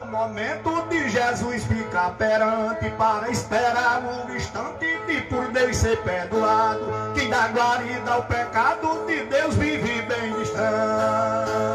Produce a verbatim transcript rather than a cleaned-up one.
Momento de Jesus ficar perante para esperar um instante de por Deus ser perdoado. Quem dá guarida ao pecado de Deus vive bem distante.